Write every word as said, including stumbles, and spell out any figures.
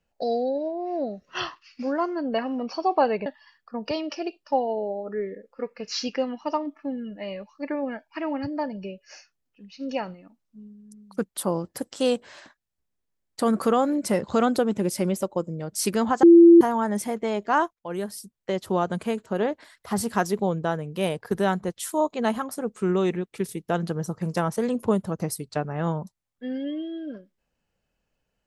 오, 몰랐는데 한번 찾아봐야 되겠네. 그런 게임 캐릭터를 그렇게 지금 화장품에 활용을, 활용을 한다는 게 좀 신기하네요. 음, 그쵸. 특히 전 그런 제, 그런 점이 되게 재밌었거든요. 지금 화장 사용하는 세대가 어렸을 때 좋아하던 캐릭터를 다시 가지고 온다는 게 그들한테 추억이나 향수를 불러일으킬 수 있다는 점에서 굉장한 셀링 포인트가 될 수 있잖아요. 음,